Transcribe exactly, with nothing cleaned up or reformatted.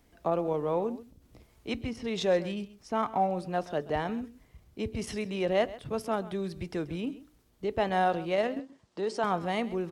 Ottawa Road, Épicerie Jolie, cent onze Notre-Dame, Épicerie Lirette, soixante-douze Bitobi, Dépanneur Riel, deux cent vingt Boulevard